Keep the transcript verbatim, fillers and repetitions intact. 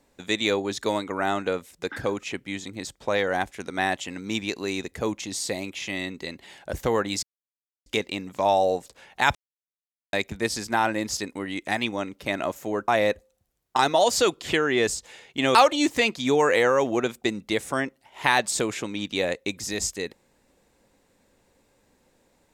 the video was going around of the coach abusing his player after the match, and immediately the coach is sanctioned and authorities get involved. Like, this is not an instant where you, anyone can afford it. I'm also curious, you know, how do you think your era would have been different had social media existed?